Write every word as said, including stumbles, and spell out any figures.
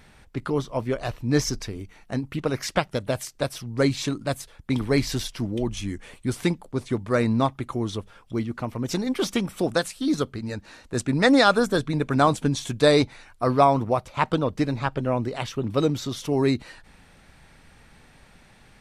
because of your ethnicity, and people expect that that's that's racial, that's being racist towards you. You think with your brain, not because of where you come from. It's an interesting thought. That's his opinion. There's been many others. There's been the pronouncements today around what happened or didn't happen around the Ashwin Willemse story.